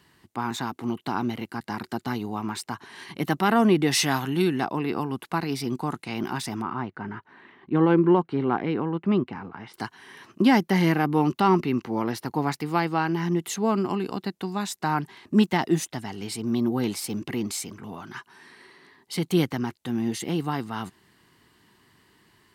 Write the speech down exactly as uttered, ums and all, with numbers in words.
Eurooppaan saapunutta Amerikatarta tajuamasta, että paroni de Charlyllä oli ollut Pariisin korkein asema aikana, jolloin Blockilla ei ollut minkäänlaista, ja että herra Bontampin puolesta kovasti vaivaa nähnyt Swan oli otettu vastaan mitä ystävällisimmin Walesin prinssin luona. Se tietämättömyys ei vaivaa